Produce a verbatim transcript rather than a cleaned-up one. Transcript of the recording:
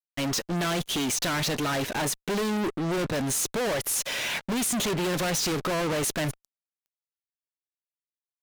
Nike started life as Blue Ribbon Sports. Recently, the University of Galway spent